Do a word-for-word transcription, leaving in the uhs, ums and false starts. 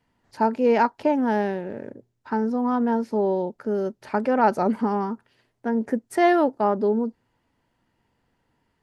자기의 악행을 반성하면서 그 자결하잖아. 난 그 채우가 너무